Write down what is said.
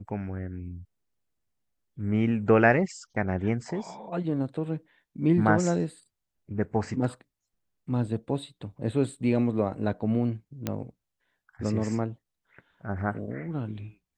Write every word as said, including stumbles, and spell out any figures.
como en mil dólares canadienses Ay, en la torre, mil más dólares depósito. más, más depósito. Eso es, digamos, la, la común, lo, lo Así es. normal. Ajá. Órale.